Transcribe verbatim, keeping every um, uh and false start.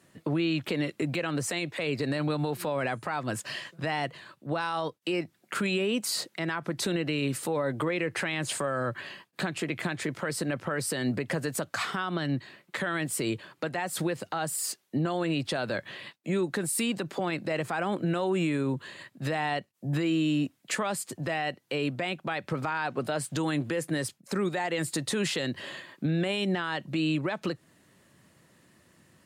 we can get on the same page and then we'll move forward, I promise, that while it creates an opportunity for greater transfer country to country, person to person, because it's a common currency, but that's with us knowing each other. You concede the point that if I don't know you, that the trust that a bank might provide with us doing business through that institution may not be replicated